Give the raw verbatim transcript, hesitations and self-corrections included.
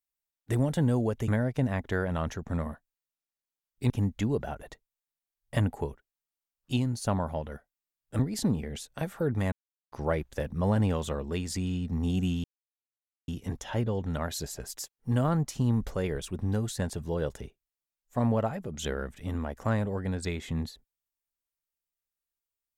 They want to know what the American actor and entrepreneur can do about it. End quote. Ian Somerhalder. In recent years, I've heard man gripe that millennials are lazy, needy, entitled narcissists, non-team players with no sense of loyalty. From what I've observed in my client organizations,